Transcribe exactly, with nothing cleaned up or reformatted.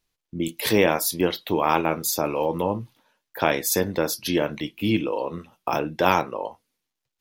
Mi kreas virtualan salonon kaj sendas ĝian ligilon al Dano.